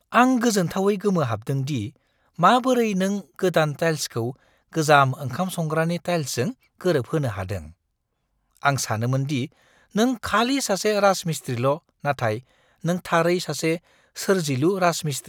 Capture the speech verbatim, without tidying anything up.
आं गोजोनथावै गोमोहाबदों दि माबोरै नों गोदान टाइल्सखौ गोजाम ओंखाम संग्रानि टाइल्सजों गोरोबहोनो हादों। आं सानोमोन दि नों खालि सासे राजमिस्ट्रिल' नाथाय नों थारै सासे सोरजिलु राजमिस्ट्रि।